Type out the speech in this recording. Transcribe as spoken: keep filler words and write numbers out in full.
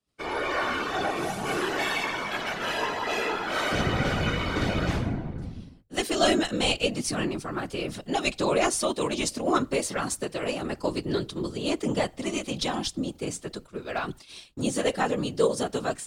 Dhe fillojmë me edicionin informativ. Në Victoria sot u regjistruan pesë raste të reja me covid nineteen nga tridhjetë e gjashtë mijë teste të kryera. njëzet e katër mijë doza të vaksinë